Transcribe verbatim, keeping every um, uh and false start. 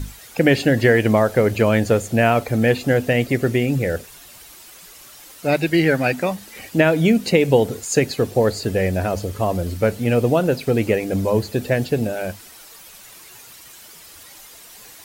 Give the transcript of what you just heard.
Commissioner Jerry DeMarco joins us now. Commissioner, thank you for being here. Glad to be here, Michael. Now, you tabled six reports today in the House of Commons, but, you know, the one that's really getting the most attention, uh,